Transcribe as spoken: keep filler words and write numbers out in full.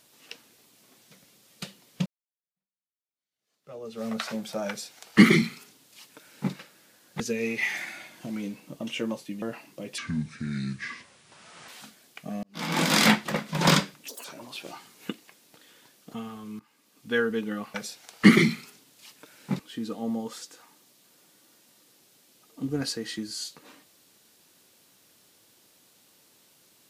Bella's around the same size. Is a, I mean, I'm sure most of you are by two cage. Um, I almost fell. Um, very big girl, guys. She's almost, I'm gonna say she's